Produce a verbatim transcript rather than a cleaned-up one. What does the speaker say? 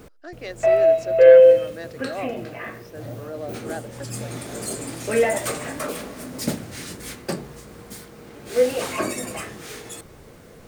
I can't see that it's so terribly romantic at all, says Marilla rather crisply.